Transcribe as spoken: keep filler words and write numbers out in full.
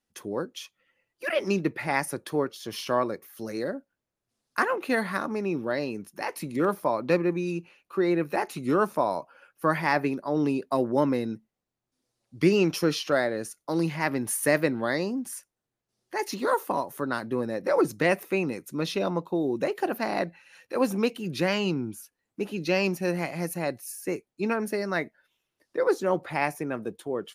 torch. You didn't need to pass a torch to Charlotte Flair. I don't care how many reigns. That's your fault. W W E Creative, that's your fault for having only a woman being Trish Stratus, only having seven reigns. That's your fault for not doing that. There was Beth Phoenix, Michelle McCool. They could have had, there was Mickie James. Mickie James has, has had six. You know what I'm saying? Like, there was no passing of the torch